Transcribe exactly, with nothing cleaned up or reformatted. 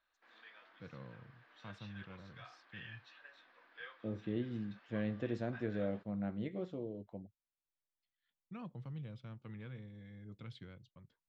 pero pasa muy rara vez, creo. Ok, y suena interesante, o sea, ¿con amigos o cómo? No, con familia, o sea, familia de, de otras ciudades, ponte.